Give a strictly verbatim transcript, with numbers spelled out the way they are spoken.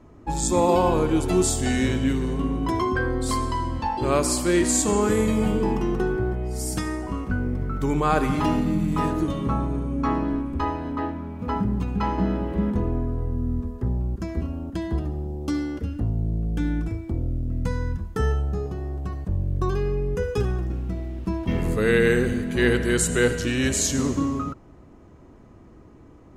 Os olhos dos filhos, das feições do marido, vê que desperdício